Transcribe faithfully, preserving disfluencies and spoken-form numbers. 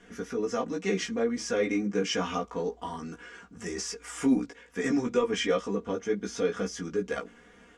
fulfill his obligation by reciting the shahakol on this food. That